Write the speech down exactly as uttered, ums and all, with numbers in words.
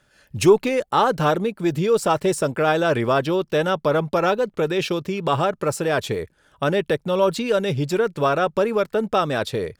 જો કે, આ ધાર્મિક વિધિઓ સાથે સંકળાયેલા રિવાજો તેના પરંપરાગત પ્રદેશોથી બહાર પ્રસર્યા છે અને ટેક્નોલોજી અને હિજરત દ્વારા પરિવર્તન પામ્યા છે.